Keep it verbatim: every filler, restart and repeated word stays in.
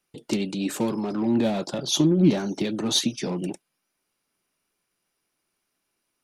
Rettili di forma allungata, somiglianti a grossi chiodi.